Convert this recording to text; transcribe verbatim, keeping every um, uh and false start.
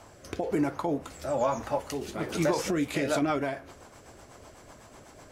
popping a cork. Oh, I haven't popped corks, mate. You've got three kids, I know that.